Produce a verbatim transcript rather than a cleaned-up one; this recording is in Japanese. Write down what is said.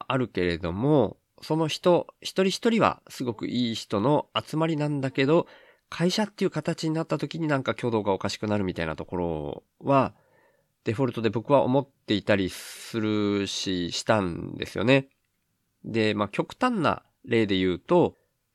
あるけれども、その人、一人一人はすごくいい人の集まりなんだけど、会社っていう形になった時になんか挙動がおかしくなるみたいなところは、デフォルトで僕は思っていたりするし、したんですよね。で、まあ極端な例で言うと、